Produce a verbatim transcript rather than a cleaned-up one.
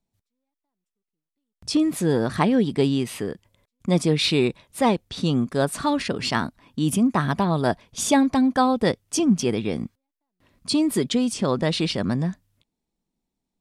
君子还有一个意思，那就是在品格操守上已经达到了相当高的境界的人。君子追求的是什么呢？